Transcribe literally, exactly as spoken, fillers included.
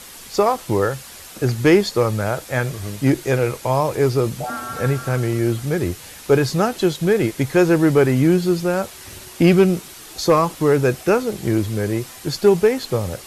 software is based on that, and mm-hmm. you, and it all is a anytime you use MIDI. But it's not just MIDI. Because everybody uses that, even software that doesn't use MIDI is still based on it.